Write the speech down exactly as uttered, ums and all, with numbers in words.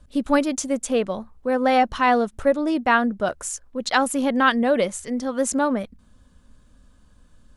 He pointed to the table, where lay a pile of prettily bound books, which Elsie had not noticed until this moment.